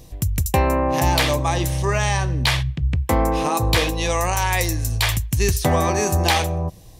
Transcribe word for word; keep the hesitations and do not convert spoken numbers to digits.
Hello my friend, open your eyes, this world is not